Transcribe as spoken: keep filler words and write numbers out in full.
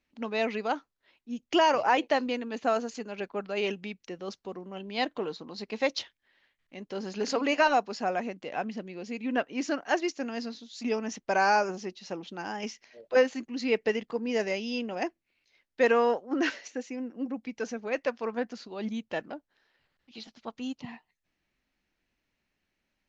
no ve arriba. Y claro, ahí también me estabas haciendo recuerdo ahí el V I P de dos por uno el miércoles o no sé qué fecha. Entonces les obligaba pues a la gente, a mis amigos ir. Y una, y son, ¿has visto, no? Esos sillones separados, hechos a los nice. Puedes inclusive pedir comida de ahí, ¿no ve? Pero una vez así un, un grupito se fue, te prometo su ollita, ¿no? Aquí está tu papita.